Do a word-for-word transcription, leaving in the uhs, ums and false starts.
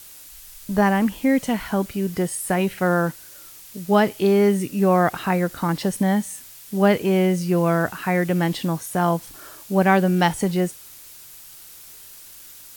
that I'm here to help you decipher what is your higher consciousness, what is your higher dimensional self, what are the messages.